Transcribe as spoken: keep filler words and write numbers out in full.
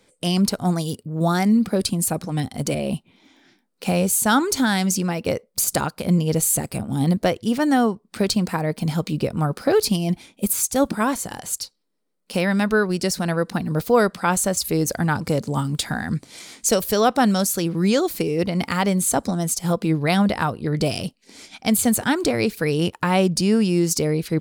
Aim to only eat one protein supplement a day. Okay, sometimes you might get stuck and need a second one, but even though protein powder can help you get more protein, it's still processed. Okay, remember we just went over point number four, processed foods are not good long-term. So fill up on mostly real food and add in supplements to help you round out your day. And since I'm dairy-free, I do use dairy-free